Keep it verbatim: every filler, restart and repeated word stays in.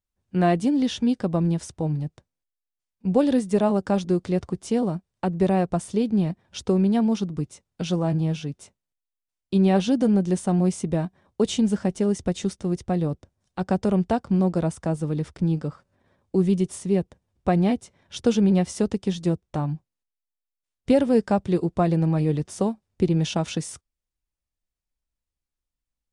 На один лишь миг обо мне вспомнят. Боль раздирала каждую клетку тела, отбирая последнее, что у меня может быть, желание жить. И неожиданно для самой себя очень захотелось почувствовать полет, о котором так много рассказывали в книгах, увидеть свет, понять, что же меня все-таки ждет там. Первые капли упали на мое лицо, перемешавшись с